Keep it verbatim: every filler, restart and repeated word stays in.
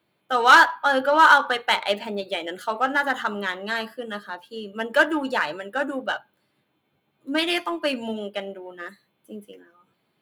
แต่ว่า เออ ก็ว่าเอาไปแปะไอ้แผ่นใหญ่ ๆ นั้น เขาก็น่าจะทำงานง่ายขึ้นนะคะพี่ มันก็ดูใหญ่ มันก็ดูแบบ ไม่ได้ต้องไปมุงกันดูนะ จริง ๆ แล้ว